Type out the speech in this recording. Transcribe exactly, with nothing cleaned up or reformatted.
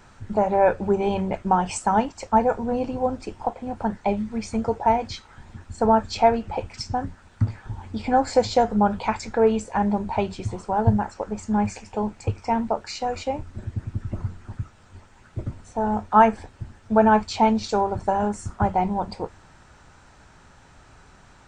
that are within my site. I don't really want it popping up on every single page, so I've cherry picked them. You can also show them on categories and on pages as well, and that's what this nice little tick down box shows you. So I've, when I've changed all of those, I then want to